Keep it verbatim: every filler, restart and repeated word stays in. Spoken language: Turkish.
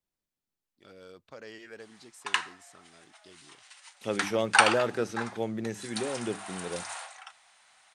e, parayı verebilecek seviyede insanlar geliyor. Tabii şu an kale arkasının kombinesi bile on dört bin lira.